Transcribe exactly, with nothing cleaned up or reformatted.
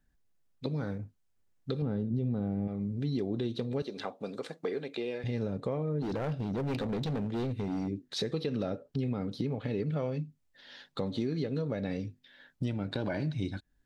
Đúng rồi, đúng rồi, nhưng mà ví dụ đi trong quá trình học mình có phát biểu này kia hay là có gì đó thì giáo viên cộng điểm cho mình riêng thì sẽ có chênh lệch nhưng mà chỉ một hai điểm thôi, còn chỉ hướng dẫn có bài này, nhưng mà cơ bản thì thật